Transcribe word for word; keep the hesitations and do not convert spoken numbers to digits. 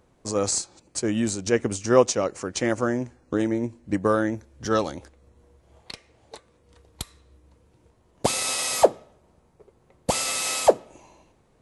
us to use the Jacobs drill chuck for chamfering, reaming, deburring, drilling.